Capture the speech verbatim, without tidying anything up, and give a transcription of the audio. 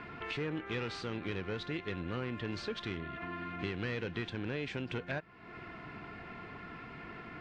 Kim Il-sung University in nineteen sixty. He made a determination to add